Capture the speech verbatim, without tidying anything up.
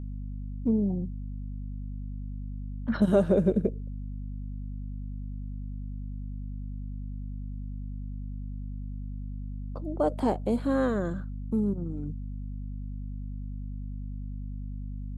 Ừm. Cũng có thể ha. Ừm.